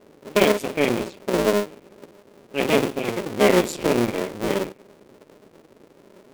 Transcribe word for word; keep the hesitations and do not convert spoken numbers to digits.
That's a famous poem identified very strongly with